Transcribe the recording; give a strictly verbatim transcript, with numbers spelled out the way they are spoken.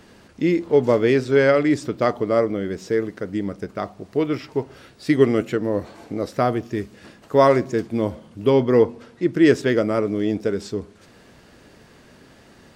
i obavezuje, ali isto tako naravno i veseli kad imate takvu podršku. Sigurno ćemo nastaviti kvalitetno, dobro i prije svega naravno u interesu